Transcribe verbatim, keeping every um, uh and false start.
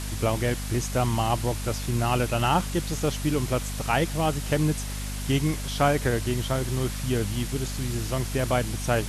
Die Blau-Gelb-Pister Marburg das Finale. Danach gibt es das Spiel um Platz drei quasi, Chemnitz gegen Schalke, gegen Schalke null vier. Wie würdest du die Saisons der beiden bezeichnen?